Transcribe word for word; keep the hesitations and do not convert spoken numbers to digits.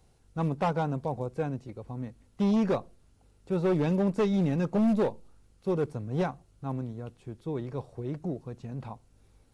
那么大概呢包括这样的几个方面。第一个就是说员工这一年的工作做得怎么样，那么你要去做一个回顾和检讨。